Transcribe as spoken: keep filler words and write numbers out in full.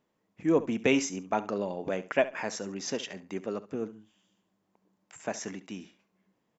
He will be based in Bangalore where Grab has a research and development facility.